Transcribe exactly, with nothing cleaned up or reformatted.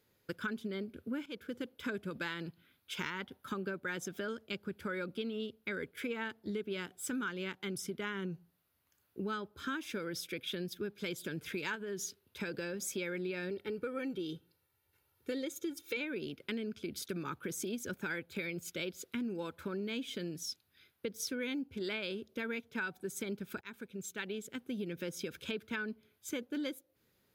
the continent were hit with a total ban. Chad, Congo, Brazzaville, Equatorial Guinea, Eritrea, Libya, Somalia, and Sudan. While partial restrictions were placed on three others, Togo, Sierra Leone, and Burundi. The list is varied and includes democracies, authoritarian states, and war-torn nations. But Suren Pillay, director of the Center for African Studies at the University of Cape Town, said the list